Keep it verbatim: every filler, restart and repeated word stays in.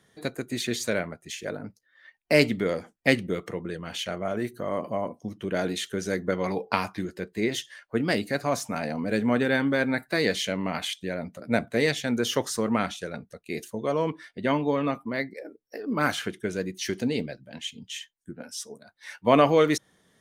Tetet is és szerelmet is jelent. Egyből, egyből problémássá válik a, a kulturális közegbe való átültetés, hogy melyiket használjam, mert egy magyar embernek teljesen mást jelent, nem teljesen, de sokszor más jelent a két fogalom, egy angolnak meg máshogy közelít, sőt a németben sincs külön szóra. Van, ahol viszont